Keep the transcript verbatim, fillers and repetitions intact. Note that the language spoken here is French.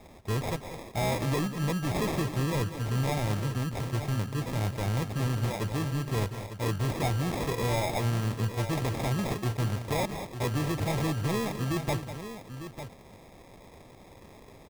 Euh, il y a eu même des sociétés euh, qui génèrent euh, des idées qui se sont montées sur Internet où ils vous proposent donc euh, euh, des services, euh, ils, ils proposent des services aux conducteurs, euh, des étrangers dont les patrons.